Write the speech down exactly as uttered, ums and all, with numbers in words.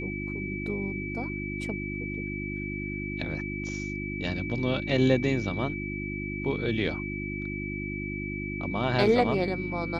dokunduğunda çabuk ölürüm. Evet. Yani bunu ellediğin zaman bu ölüyor. Ama her zaman Ellemeyelim mi onu?